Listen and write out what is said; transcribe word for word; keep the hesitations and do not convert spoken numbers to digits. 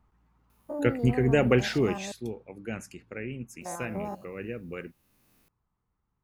Как никогда большое число афганских провинций сами руководят борьбой.